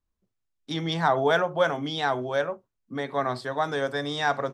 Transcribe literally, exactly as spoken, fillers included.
Y mis abuelos, bueno, mi abuelo me conoció cuando yo tenía aproximadamente